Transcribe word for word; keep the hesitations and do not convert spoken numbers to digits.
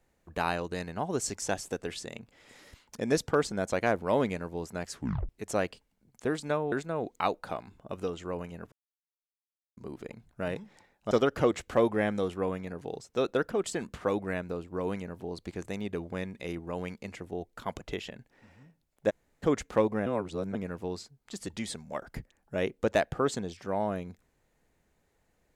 dialed in and all the success that they're seeing. And this person that's like, I have rowing intervals next week. It's like, there's no, there's no outcome of those rowing intervals moving, right? Mm-hmm. So their coach programmed those rowing intervals. Th- their coach didn't program those rowing intervals because they need to win a rowing interval competition. Mm-hmm. That coach programmed those rowing intervals just to do some work, right? But that person is drawing